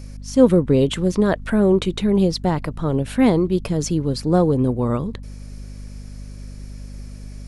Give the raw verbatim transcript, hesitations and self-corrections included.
Silverbridge was not prone to turn his back upon a friend because he was low in the world.